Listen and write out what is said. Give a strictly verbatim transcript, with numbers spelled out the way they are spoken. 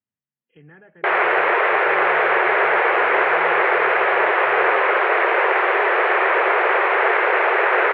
Enarak eta